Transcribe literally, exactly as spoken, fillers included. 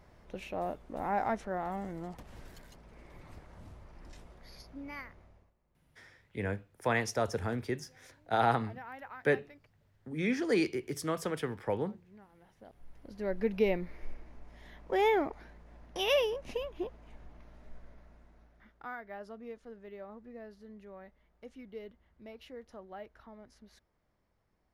the shot. But I, I forgot, I don't even know. Snap. You know, finance starts at home, kids. Um, I, I, I, but I think... usually it's not so much of a problem. No, I messed up. Let's do our good game. Well, alright guys, that'll be it for the video. I hope you guys enjoy. If you did, make sure to like, comment, subscribe.